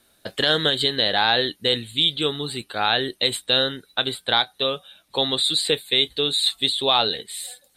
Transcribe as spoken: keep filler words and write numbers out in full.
La trama general del vídeo musical es tan abstracto como sus efectos visuales.